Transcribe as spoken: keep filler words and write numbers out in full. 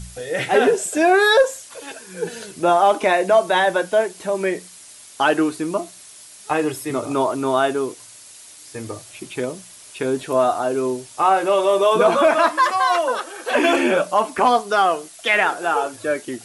Yeah. Are you serious? No, okay, not bad, but don't tell me idol Simba. Idol Simba. No, no, no idol Simba. 제일, 제일 좋아 idol. Ah, no, no, no, no, no, no, no. Of course, no. Get out. No, I'm joking.